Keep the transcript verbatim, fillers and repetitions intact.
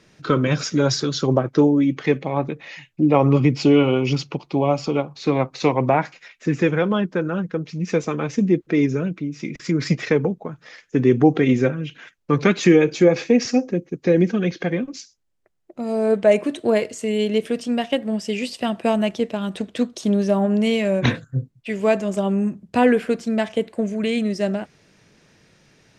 commerce là, sur, sur bateau, ils préparent de- leur nourriture euh, juste pour toi sur leur, sur leur, sur leur barque. C'est c'est vraiment étonnant. Comme tu dis, ça semble assez dépaysant, puis c'est c'est aussi très beau, quoi. C'est des beaux paysages. Donc toi, tu as, tu as fait ça? T'as, t'as t'as aimé ton expérience? Euh, bah écoute, ouais, c'est les floating markets. Bon, on s'est juste fait un peu arnaquer par un tuk-tuk qui nous a emmenés, euh, tu vois, dans un, pas le floating market qu'on voulait. Il nous a,